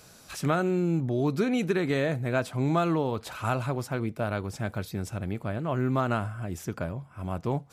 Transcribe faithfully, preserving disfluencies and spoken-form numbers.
하지만 모든 이들에게 내가 정말로 잘하고 살고 있다라고 생각할 수 있는 사람이 과연 얼마나 있을까요? 아마도